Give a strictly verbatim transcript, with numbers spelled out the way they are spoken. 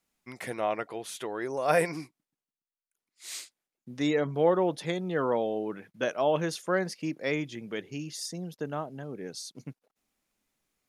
canonical storyline. The immortal ten-year-old that all his friends keep aging, but he seems to not notice.